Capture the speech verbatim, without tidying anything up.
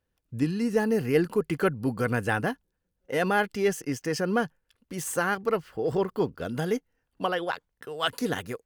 दिल्ली जाने रेलको ticket book गर्न जाँदा एमआरटिएस स्टेसनमा पिसाब र फोहोरको गन्धले मलाई वाकवाकी लाग्यो।